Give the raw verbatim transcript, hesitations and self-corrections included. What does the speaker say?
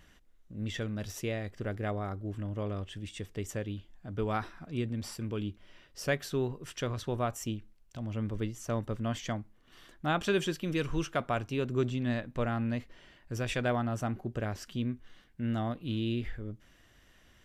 Michelle Mercier, która grała główną rolę oczywiście w tej serii, była jednym z symboli seksu w Czechosłowacji, to możemy powiedzieć z całą pewnością. No a przede wszystkim wierchuszka partii od godziny porannych zasiadała na Zamku Praskim, no i